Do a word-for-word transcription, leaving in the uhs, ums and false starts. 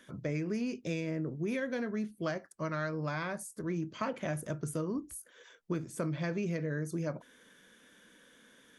Bailey, and we are going to reflect on our last three podcast episodes with some heavy hitters. We have